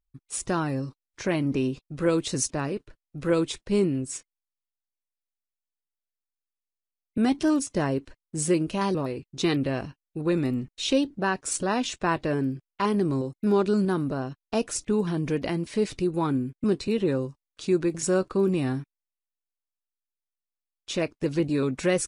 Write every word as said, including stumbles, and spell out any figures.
style, trendy, brooches type, brooch pins. Metals type, zinc alloy. Gender, women. Shape backslash pattern, animal. Model number, X two fifty-one. Material, cubic zirconia. Check the video description.